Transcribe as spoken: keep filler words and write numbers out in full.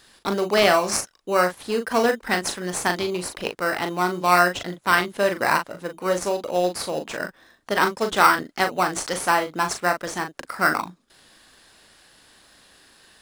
On the whales were a few colored prints from the Sunday newspaper and one large and fine photograph of a grizzled old soldier that Uncle John at once decided must represent the colonel.